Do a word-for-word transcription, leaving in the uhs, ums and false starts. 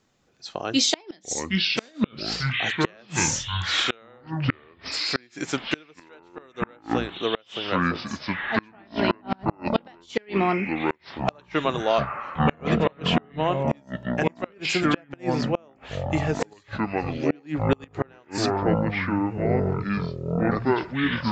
It's fine. He's Seamus. He's Seamus. I guess. Sure. It's, pretty, it's a bit of a stretch for the wrestling, the wrestling reference. I try really hard. What about Shurimon? I like Shurimon a lot. My really problem with Shurimon is, and it's in Japanese as well, he has this really, really pronounced